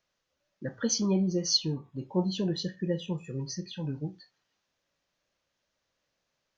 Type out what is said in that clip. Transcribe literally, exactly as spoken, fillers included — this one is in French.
La présignalisation des conditions de circulation sur une section de route